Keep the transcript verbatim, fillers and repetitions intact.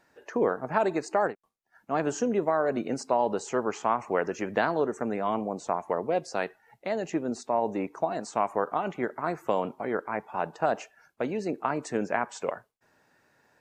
tour of how to get started. Now, I've assumed you've already installed the server software that you've downloaded from the On One Software website, and that you've installed the client software onto your iPhone or your iPod Touch by using iTunes App Store.